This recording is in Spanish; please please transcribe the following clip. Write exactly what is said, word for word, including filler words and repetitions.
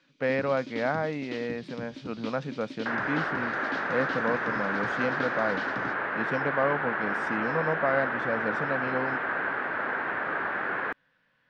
pero a que, ay, eh, se me surgió una situación difícil, esto, lo otro, no, yo siempre pago. Yo siempre pago porque si uno no paga, entonces hacerse enemigo de un